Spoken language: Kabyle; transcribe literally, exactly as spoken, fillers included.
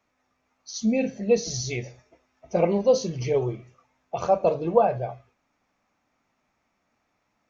Smir fell-as zzit, ternuḍ-as lǧawi, axaṭer d lweɛda.